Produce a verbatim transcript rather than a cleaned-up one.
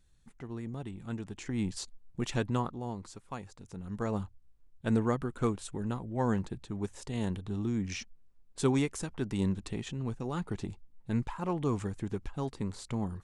comfortably muddy under the trees, which had not long sufficed as an umbrella, and the rubber coats were not warranted to withstand a deluge. So we accepted the invitation with alacrity and paddled over through the pelting storm.